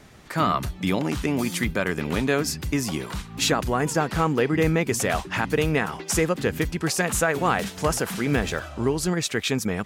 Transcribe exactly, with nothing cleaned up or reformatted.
Com. The only thing we treat better than windows is you. Shop Blinds dot com Labor Day Mega Sale happening now. Save up to fifty percent site-wide, plus a free measure. Rules and restrictions may apply.